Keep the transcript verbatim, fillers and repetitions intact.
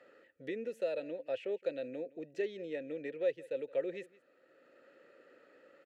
ಬಿಂದುಸಾರನು ಅಶೋಕನನ್ನು ಉಜ್ಜಯಿನಿಯನ್ನು ನಿರ್ವಹಿಸಲು ಕಳುಹಿಸಿ